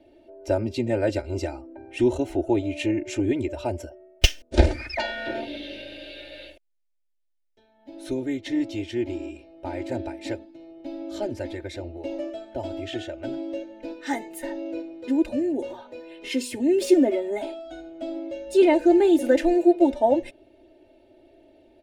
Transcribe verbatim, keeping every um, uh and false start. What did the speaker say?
咱们今天来讲一讲如何俘获一只属于你的汉子。所谓知己知彼，百战百胜，汉子这个生物到底是什么呢？汉子如同我，是雄性的人类。既然和妹子的称呼不同，